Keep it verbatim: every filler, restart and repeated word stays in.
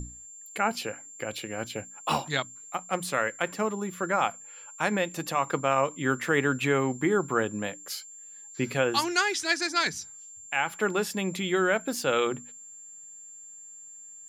Gotcha. Gotcha. Gotcha. Oh, yep. I- I'm sorry. I totally forgot. I meant to talk about your Trader Joe beer bread mix because. Oh, nice, nice, nice, nice. After listening to your episode,